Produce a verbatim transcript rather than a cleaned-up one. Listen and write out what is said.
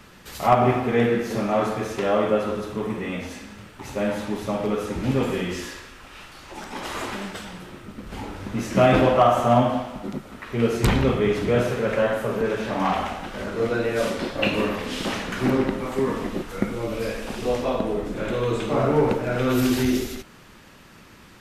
Abre crédito adicional especial e das outras providências. Está em discussão pela segunda vez. Está em votação pela segunda vez. Peço ao secretário de fazer a chamada. Vereador Daniel, por favor. Por favor. Vereador André. Por favor. Vereador Osmar. Por favor. Vereador José.